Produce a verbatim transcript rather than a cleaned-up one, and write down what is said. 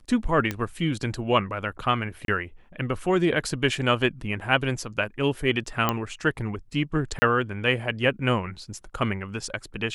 Two parties were fused into one by their common fury, and before the exhibition of it the inhabitants of that ill-fated town were stricken with deeper terror than they had yet known since the coming of this expedition.